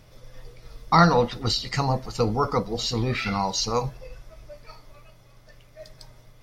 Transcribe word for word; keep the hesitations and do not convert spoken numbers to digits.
Arnold was to come up with a workable solution also.